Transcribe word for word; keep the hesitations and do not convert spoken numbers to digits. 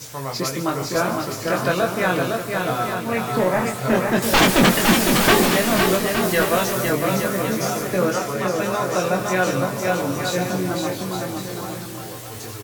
Συστηματικά, κατά λάθη άλλα. Διαβάζω, διαβάζω, θεωρώ, μαθαίνω τα λάθη άλλα.